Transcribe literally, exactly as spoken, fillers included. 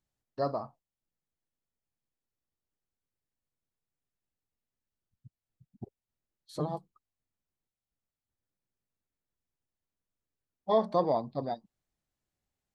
جدع. الصراحة. اه طبعا طبعا.